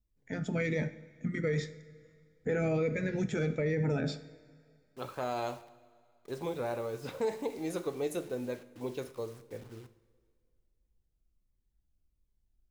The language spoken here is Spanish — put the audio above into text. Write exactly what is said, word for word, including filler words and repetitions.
en su mayoría, en mi país. Pero depende mucho del país, es verdad eso. Ajá. Es muy raro eso. me, hizo, me hizo entender muchas cosas que...